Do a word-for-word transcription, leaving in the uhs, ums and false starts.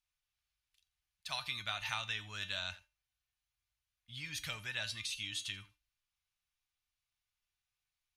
talking about how they would uh, use COVID as an excuse to